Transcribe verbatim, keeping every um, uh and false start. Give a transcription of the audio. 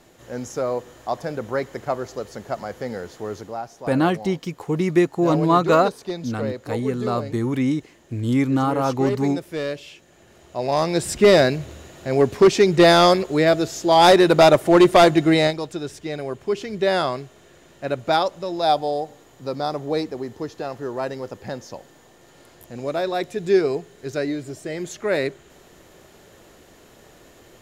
Penalty kick ಹೊಡಿಬೇಕು ಅನ್ನುವಾಗ ನನ್ನ ಕೈಯೆಲ್ಲ ಬೆವರಿ ನೀರ್ನಾರಾಗೋದು. Along the skin, and we're pushing down. We have the slide at about a forty-five degree angle to the skin, and we're pushing down at about the level, the amount of weight that we'd push down if we were writing with a pencil. And what I like to do is I use the same scrape